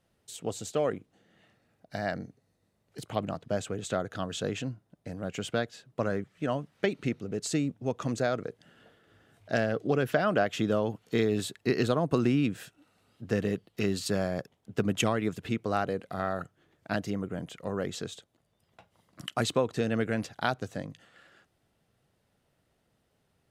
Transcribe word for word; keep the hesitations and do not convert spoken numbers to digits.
What's the story? Um, it's probably not the best way to start a conversation in retrospect, but I, you know, bait people a bit, see what comes out of it. Uh, what I found actually, though, is is I don't believe that it is uh, the majority of the people at it are anti-immigrant or racist. I spoke to an immigrant at the thing.